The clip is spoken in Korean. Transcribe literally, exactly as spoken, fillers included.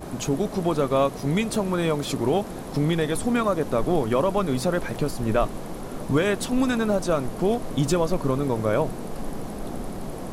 조국 후보자가 국민청문회 형식으로 국민에게 소명하겠다고 여러 번 의사를 밝혔습니다. 왜 청문회는 하지 않고 이제 와서 그러는 건가요?